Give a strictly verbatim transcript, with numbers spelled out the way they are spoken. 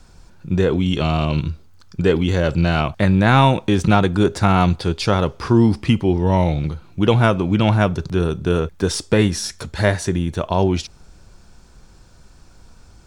that we um that we have now. And now is not a good time to try to prove people wrong. We don't have the we don't have the the the, the space capacity to always